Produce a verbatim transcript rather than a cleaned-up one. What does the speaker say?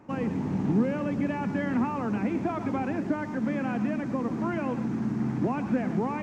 Really get out there and holler. Now, he talked about his tractor being identical to Frill's. Watch that right.